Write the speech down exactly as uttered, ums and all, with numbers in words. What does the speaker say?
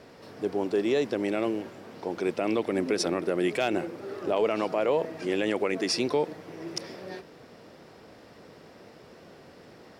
de puntería y terminaron concretando con empresas norteamericanas. La obra no paró y en el año cuarenta y cinco